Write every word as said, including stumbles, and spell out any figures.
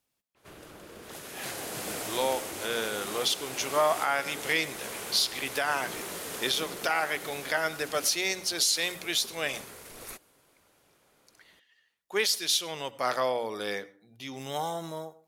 lo, eh, lo scongiurò a riprendere, sgridare, esortare con grande pazienza e sempre istruendo. Queste sono parole di un uomo